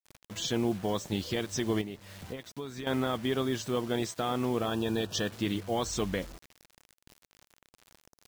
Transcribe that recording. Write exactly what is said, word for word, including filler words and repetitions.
u Bosni i Hercegovini. Eksplozija na biralištu u Afganistanu, ranjene četiri osobe.